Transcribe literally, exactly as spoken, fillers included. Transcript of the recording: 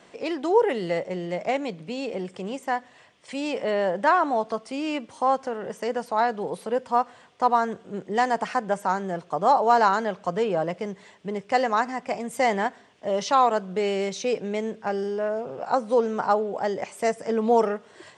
ايه الدور اللي, اللي قامت بيه الكنيسه في دعم وتطيب خاطر السيده سعاد واسرتها؟ طبعا لا نتحدث عن القضاء ولا عن القضيه، لكن بنتكلم عنها كانسانه شعرت بشيء من الظلم او الاحساس المر